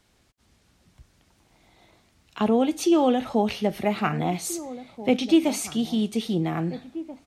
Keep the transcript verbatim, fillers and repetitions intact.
Ar ôl i ti ôl yr holl lyfrau hanes, fedri di ddysgu hi dy hunan.